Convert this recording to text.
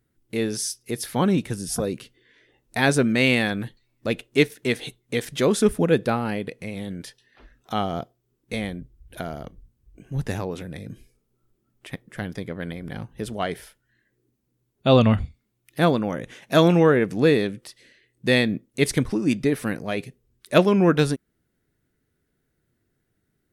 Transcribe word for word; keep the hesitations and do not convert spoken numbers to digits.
is it's funny because it's like, as a man, like if if if Joseph would have died and uh and uh what the hell was her name? Try, trying to think of her name now. His wife, Eleanor. Eleanor. Eleanor had lived, then it's completely different. Like Eleanor doesn't